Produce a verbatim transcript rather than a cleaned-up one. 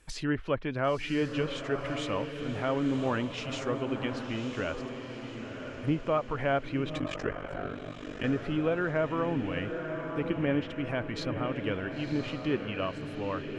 He reflected how she had just stripped herself, and how in the morning she struggled against being dressed. And he thought perhaps he was too strict with her, and if he let her have her own way, they could manage to be happy somehow together, even if she did eat off the floor.